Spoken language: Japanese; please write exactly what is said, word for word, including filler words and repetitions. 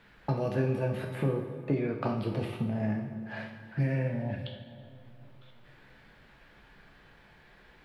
あ、もう全然普通っていう感じですね。ええ